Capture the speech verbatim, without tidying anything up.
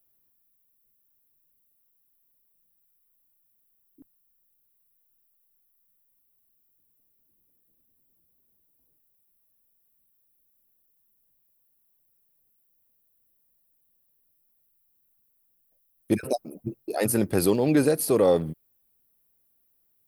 Wird das dann die einzelne Person umgesetzt oder?